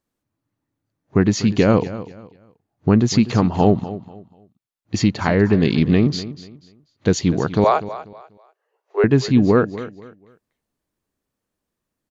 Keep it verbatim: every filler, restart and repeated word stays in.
Where does he go? When does he come home? Is he tired in the evenings? Does he work a lot? Where does he work?